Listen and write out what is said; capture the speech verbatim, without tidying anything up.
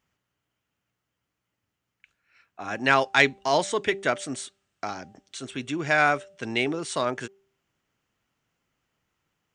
Uh, now, I also picked up, since uh, since we do have the name of the song, because